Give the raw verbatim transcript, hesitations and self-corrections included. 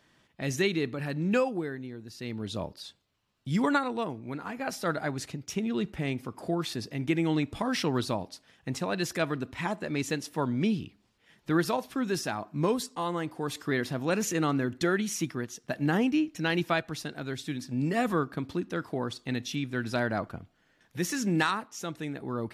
as they did, but had nowhere near the same results. You are not alone. When I got started, I was continually paying for courses and getting only partial results until I discovered the path that made sense for me. The results prove this out. Most online course creators have let us in on their dirty secrets that ninety to ninety-five percent of their students never complete their course and achieve their desired outcome. This is not something that we're okay